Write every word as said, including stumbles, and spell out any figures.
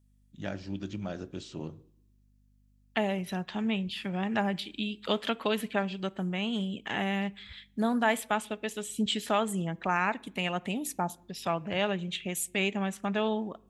e ajuda demais a pessoa. É, exatamente, é verdade. E outra coisa que ajuda também é não dar espaço para a pessoa se sentir sozinha. Claro que tem, ela tem um espaço pessoal dela, a gente respeita, mas quando eu